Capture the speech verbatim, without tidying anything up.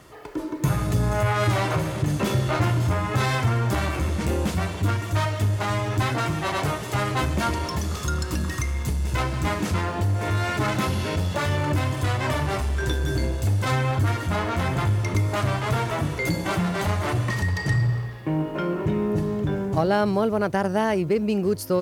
Hola, molt bona tarda i benvinguts tots